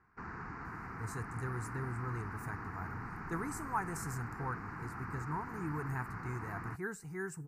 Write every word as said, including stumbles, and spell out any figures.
Is that there was there was really a defective item. The reason why this is important is because normally you wouldn't have to do that, but here's here's